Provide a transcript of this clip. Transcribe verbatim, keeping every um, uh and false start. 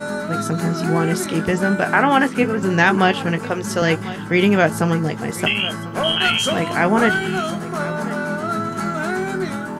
like sometimes you want escapism, but I don't want escapism that much when it comes to like reading about someone like myself. Like I want to.